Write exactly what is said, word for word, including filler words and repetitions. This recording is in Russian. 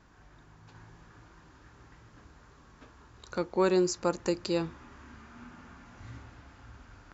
кокорин в спартаке